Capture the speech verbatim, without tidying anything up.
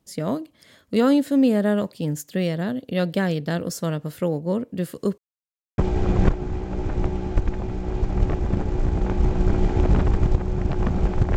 jag. Och jag informerar och instruerar. Jag guidar och svarar på frågor. Du får upp